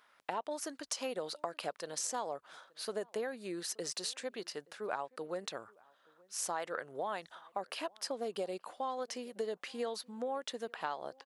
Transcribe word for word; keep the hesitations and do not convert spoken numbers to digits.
Apples and potatoes are kept in a cellar so that their use is distributed throughout the winter. Cider and wine are kept till they get a quality that appeals more to the palate.